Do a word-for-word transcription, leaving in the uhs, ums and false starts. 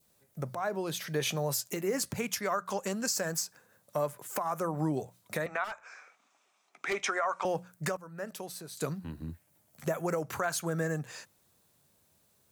the Bible is traditionalist. It is patriarchal in the sense of father rule, okay? Not patriarchal governmental system mm-hmm. that would oppress women and